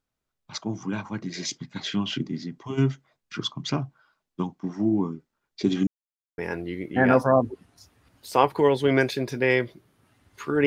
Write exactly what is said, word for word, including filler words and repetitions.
parce qu'on voulait avoir des explications sur des épreuves, des choses comme ça. Donc pour vous, euh, c'est devenu... Man, you, you yeah, no problem. Soft corals we mentioned today, pretty